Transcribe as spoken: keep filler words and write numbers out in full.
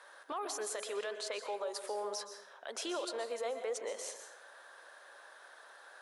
Morrison said he would undertake all those forms, and he ought to know his own business.